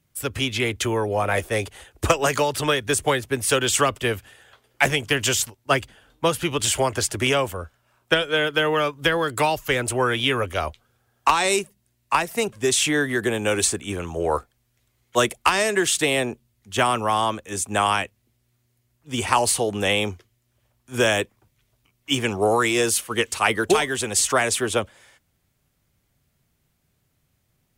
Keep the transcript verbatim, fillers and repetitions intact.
It's the P G A Tour one, I think. But, like, ultimately at this point it's been so disruptive. I think they're just, like, most people just want this to be over. There, there, there were there were golf fans were a year ago. I I think this year you're going to notice it even more. Like, I understand Jon Rahm is not the household name that even Rory is. Forget Tiger. Tiger's in a stratosphere zone.